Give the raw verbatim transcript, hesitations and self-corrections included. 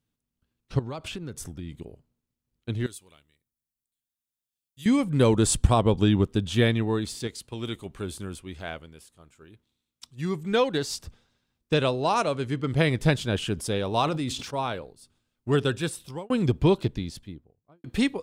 Corruption that's legal. And here's what I mean. You have noticed probably with the January sixth political prisoners we have in this country, you have noticed that a lot of, if you've been paying attention, I should say, a lot of these trials where they're just throwing the book at these people. People,